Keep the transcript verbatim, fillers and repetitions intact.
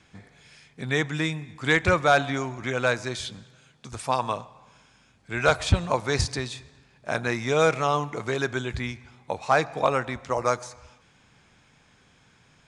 enabling greater value realization to the farmer, reduction of wastage, and a year-round availability of high-quality products